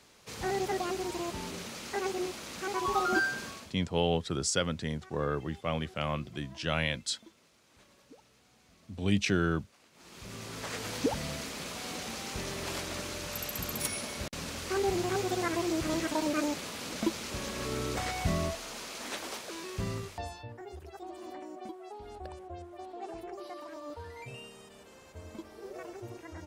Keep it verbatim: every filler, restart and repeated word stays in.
fifteenth hole to the seventeenth, where we finally found the giant bleacher